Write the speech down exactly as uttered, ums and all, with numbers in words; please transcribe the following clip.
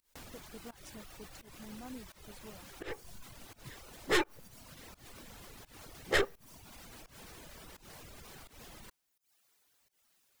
but the blacksmith would take no money for his work.